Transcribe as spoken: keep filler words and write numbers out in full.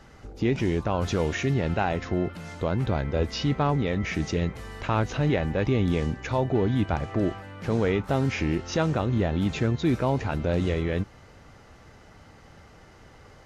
截止到九十年代初，短短的七八年时间，他参演的电影超过一百部，成为当时香港演艺圈最高产的演员。